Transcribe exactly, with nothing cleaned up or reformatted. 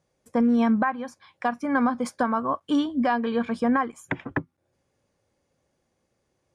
tenían varios carcinomas de estómago y ganglios regionales.